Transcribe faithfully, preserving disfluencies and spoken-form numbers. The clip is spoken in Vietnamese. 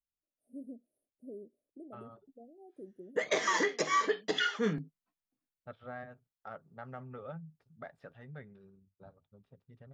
Thì lúc mà đi Ờ. phỏng vấn á, thì chủ nhà Thật ra, ờ, năm năm nữa bạn sẽ thấy mình là một người như thế nào?